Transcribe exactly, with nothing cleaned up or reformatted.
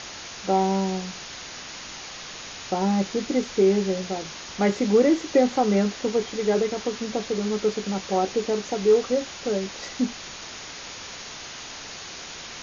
Bah, bah, que tristeza, hein, Bárbara? Mas segura esse pensamento que eu vou te ligar daqui a pouquinho, tá chegando uma pessoa aqui na porta e eu quero saber o restante.